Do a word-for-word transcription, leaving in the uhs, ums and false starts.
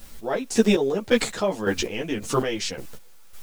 right to the Olympic coverage and information.